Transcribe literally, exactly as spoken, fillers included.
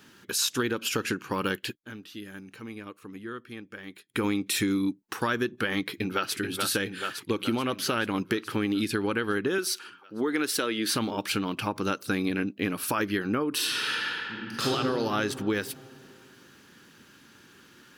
a straight up structured product, M T N, coming out from a European bank, going to private bank investors invest, to say, invest, look, invest, you want upside invest, on Bitcoin, invest, Ether, whatever it is, we're going to sell you some option on top of that thing in a, in a five-year note, collateralized with